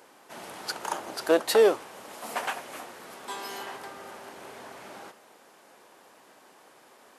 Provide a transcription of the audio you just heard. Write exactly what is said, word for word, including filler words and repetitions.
That looks good too.